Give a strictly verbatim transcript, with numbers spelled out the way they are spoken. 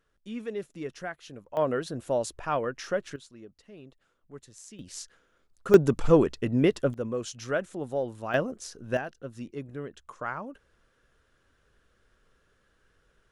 even if the attraction of honors and false power treacherously obtained were to cease, could the poet admit of the most dreadful of all violence, that of the ignorant crowd?